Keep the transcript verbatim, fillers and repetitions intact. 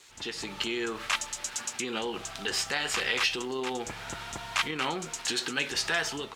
just to give, you know, the stats an extra little, you know, just to make the stats look